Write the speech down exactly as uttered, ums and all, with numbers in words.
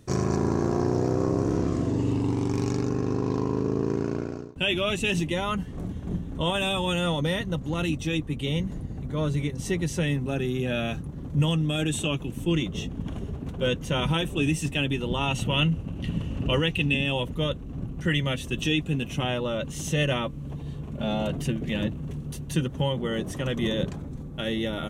Hey guys, how's it going? I know, I know, I'm out in the bloody Jeep again. You guys are getting sick of seeing bloody uh, non-motorcycle footage. But uh, hopefully this is going to be the last one. I reckon now I've got pretty much the Jeep and the trailer set up uh, to, you know, to the point where it's going to be a, a, a